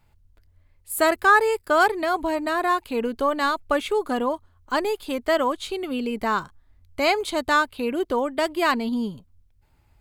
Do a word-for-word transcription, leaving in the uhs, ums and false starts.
સરકારે કર ન ભરનારા ખેડૂતોના પશુઘરો અને ખેતરો છીનવી લીધા, તેમ છતાં ખેડૂતો ડગ્યા નહીં.